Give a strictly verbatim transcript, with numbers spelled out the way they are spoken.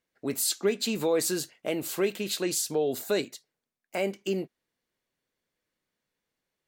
with screechy voices and freakishly small feet, and in